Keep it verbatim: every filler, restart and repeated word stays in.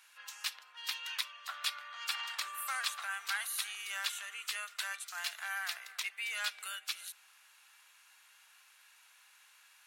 First time I see her, shawty just catch my eye. Baby, I got this.